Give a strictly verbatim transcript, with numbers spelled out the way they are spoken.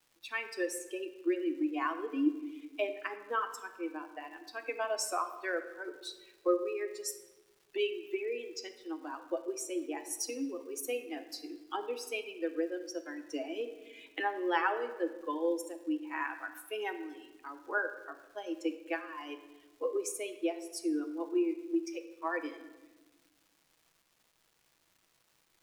trying to escape really reality. And I'm not talking about that. I'm talking about a softer approach where we are just being very intentional about what we say yes to, what we say no to, understanding the rhythms of our day, and allowing the goals that we have, our family, our work, our play, to guide what we say yes to and what we, we take part in.